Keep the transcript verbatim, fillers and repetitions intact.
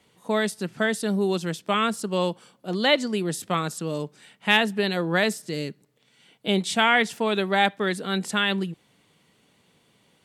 Of course, the person who was responsible, allegedly responsible, has been arrested and charged for the rapper's untimely